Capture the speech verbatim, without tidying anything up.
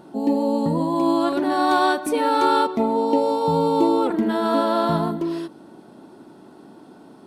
Purnatya Purnam